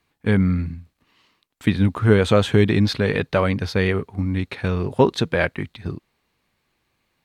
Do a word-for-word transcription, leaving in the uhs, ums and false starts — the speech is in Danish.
Øhm, fordi nu hører jeg så også høre i det indslag, at der var en, der sagde, at hun ikke havde råd til bæredygtighed.